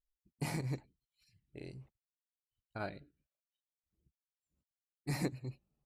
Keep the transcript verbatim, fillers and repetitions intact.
えーはい。